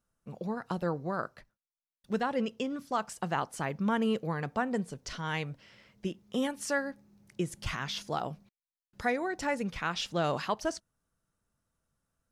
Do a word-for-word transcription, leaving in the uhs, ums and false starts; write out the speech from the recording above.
or other work. Without an influx of outside money or an abundance of time, the answer is cash flow. Prioritizing cash flow helps us